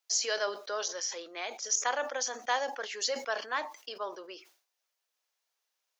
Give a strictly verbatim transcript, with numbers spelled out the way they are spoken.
L'Associació d'Autors de Sainets està representada per Josep Bernat i Baldoví.